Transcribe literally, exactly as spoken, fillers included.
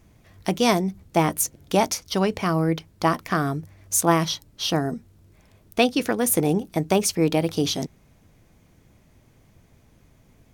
Again, that's getjoypowered.com slash SHRM. Thank you for listening, and thanks for your dedication.